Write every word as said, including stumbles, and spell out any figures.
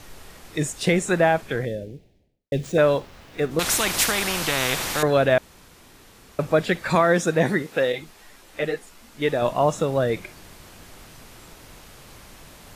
is chasing after him. And so it looks like Training Day or whatever. A bunch of cars and everything. And it's, you know, also like